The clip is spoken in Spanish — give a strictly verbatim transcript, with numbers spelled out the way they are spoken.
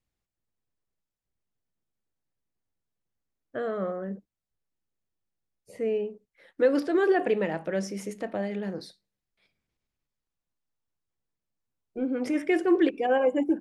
Ah, sí. Me gustó más la primera, pero sí, sí está padre la dos. Ujú, sí, es que es complicado a veces.